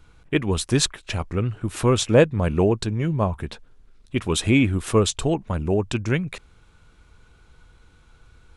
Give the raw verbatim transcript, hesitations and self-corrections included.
It was this chaplain who first led my lord to Newmarket. It was he who first taught my lord to drink.